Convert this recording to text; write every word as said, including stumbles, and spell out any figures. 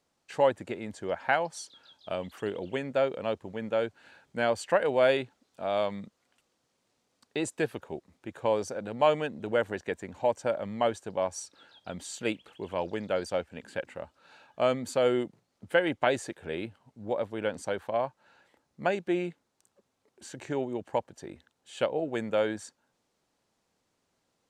tried to get into a house um, through a window, an open window. Now, straight away, um, it's difficult because at the moment the weather is getting hotter and most of us um, sleep with our windows open, et cetera. Um, so very basically, what have we learned so far? Maybe secure your property, shut all windows,